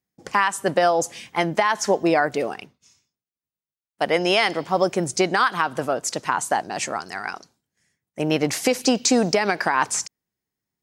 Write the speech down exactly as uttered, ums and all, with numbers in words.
pass the bills, and that's what we are doing. But in the end, Republicans did not have the votes to pass that measure on their own. They needed fifty-two Democrats